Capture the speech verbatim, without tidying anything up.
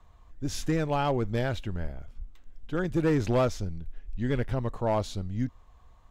This is Stan Lau with Master Math. During today's lesson, you're going to come across some YouTube